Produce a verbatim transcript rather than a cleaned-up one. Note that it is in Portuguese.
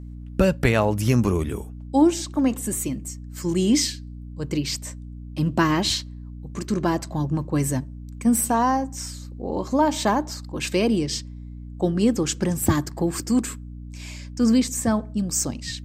Papel de embrulho. Hoje, como é que se sente? Feliz ou triste? Em paz ou perturbado com alguma coisa? Cansado ou relaxado com as férias? Com medo ou esperançado com o futuro? Tudo isto são emoções.